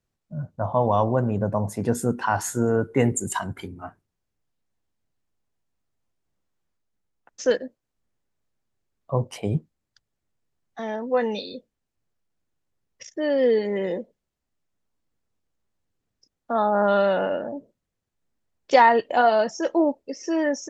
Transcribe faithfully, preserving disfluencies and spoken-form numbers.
嗯，然后我要问你的东西就是它是电子产品吗？是。OK。嗯、问你是呃家呃是物是是